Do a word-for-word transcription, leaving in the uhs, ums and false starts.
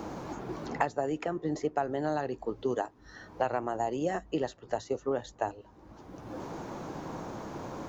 Es dediquen principalment a l'agricultura, la ramaderia i l'explotació forestal.